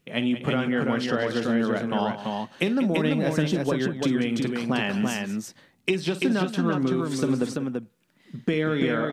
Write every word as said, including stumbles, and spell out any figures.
And you put and on you your put moisturizers and your retinol. retinol. In the morning, in the morning essentially, essentially what you're, what you're doing, doing to cleanse, to cleanse is just is enough, just to, enough remove to remove some of the, some of the barrier